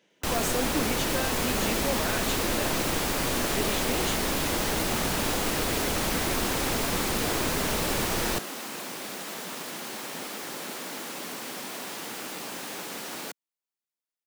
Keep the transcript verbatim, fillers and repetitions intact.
Atuação política e diplomática, né? Felizmente.